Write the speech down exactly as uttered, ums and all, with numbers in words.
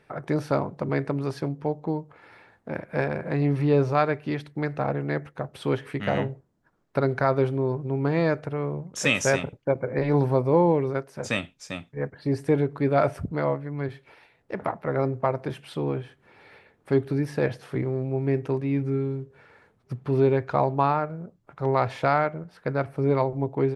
Atenção, também estamos a ser um pouco a, a- a enviesar aqui este comentário, né? Porque há pessoas que Uhum. ficaram trancadas no, no metro, Sim, etc, sim, etcétera, em elevadores, etcétera. sim, sim. É preciso ter cuidado, como é óbvio, mas epá, para grande parte das pessoas foi o que tu disseste, foi um momento ali de, de poder acalmar, relaxar, se calhar fazer alguma coisa